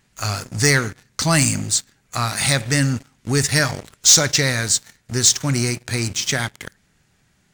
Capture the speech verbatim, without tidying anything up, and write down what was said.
uh, their claims uh, have been withheld, such as this twenty-eight page chapter.